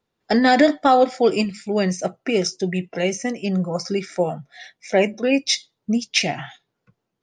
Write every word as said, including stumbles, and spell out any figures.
Another powerful influence appears to be present in ghostly form: Friedrich Nietzsche.